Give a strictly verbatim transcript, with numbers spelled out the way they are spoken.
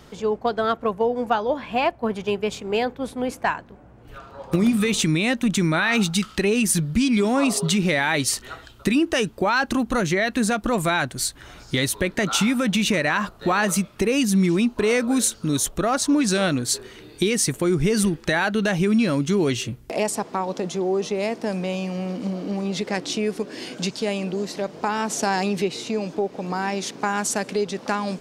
O CODAN aprovou um valor recorde de investimentos no estado. Um investimento de mais de três bilhões de reais, trinta e quatro projetos aprovados e a expectativa de gerar quase três mil empregos nos próximos anos. Esse foi o resultado da reunião de hoje. Essa pauta de hoje é também um, um indicativo de que a indústria passa a investir um pouco mais, passa a acreditar um